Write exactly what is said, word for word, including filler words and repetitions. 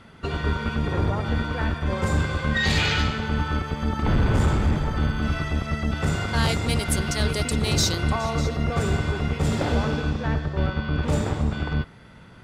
Five minutes until detonation. All employees proceed to the bonding platform.